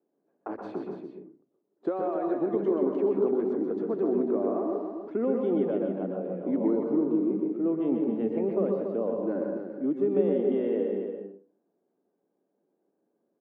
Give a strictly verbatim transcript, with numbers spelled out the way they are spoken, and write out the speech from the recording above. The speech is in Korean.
아침. 자, 이제 본격적으로 한번 키워드 가보겠습니다. 첫 번째 뭡니까? 플로깅이라는 단어예요. 이게 뭐예요, 플로깅이? 플로깅 굉장히 생소하시죠? 네. 요즘에 이게